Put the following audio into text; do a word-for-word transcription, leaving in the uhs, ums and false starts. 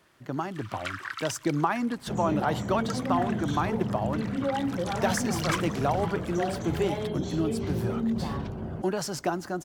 Gemeinde bauen. Das Gemeinde zu bauen, Reich Gottes bauen, Gemeinde bauen, das ist, was der Glaube in uns bewegt und in uns bewirkt. Und das ist ganz, ganz